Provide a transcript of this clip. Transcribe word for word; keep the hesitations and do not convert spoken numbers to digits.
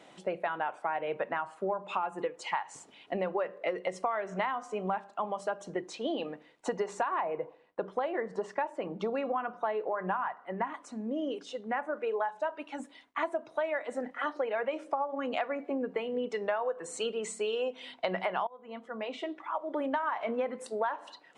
They found out Friday, but now four positive tests. And then what, as far as now, seemed left almost up to the team to decide, the players discussing, do we want to play or not? And that, to me, should never be left up, because as a player, as an athlete, are they following everything that they need to know with the C D C and, and all of the information? Probably not. And yet it's left